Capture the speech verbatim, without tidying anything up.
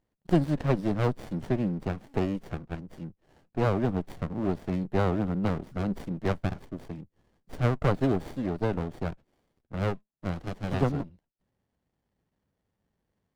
甚至开始然后请确定你家非常安静，不要有任何宠物的声音，不要有任何 noise， 然后请不要发出声音。超怪，所以我室友在楼下，然后啊他他他